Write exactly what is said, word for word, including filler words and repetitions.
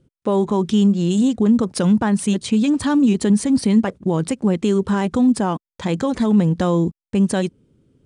報告建議醫管局總辦事處應參與晉升選拔和職位調派工作，提高透明度，並在